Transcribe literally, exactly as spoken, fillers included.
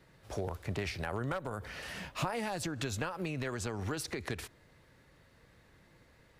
poor condition. Now remember, high hazard does not mean there is a risk it could